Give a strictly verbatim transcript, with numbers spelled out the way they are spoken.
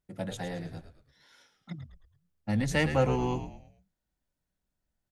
daripada saya gitu. Nah ini saya baru